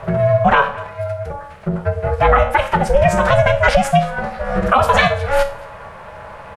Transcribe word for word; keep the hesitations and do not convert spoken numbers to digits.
Oder der Leibwächter des Ministerpräsidenten erschießt mich. Aus Versehen.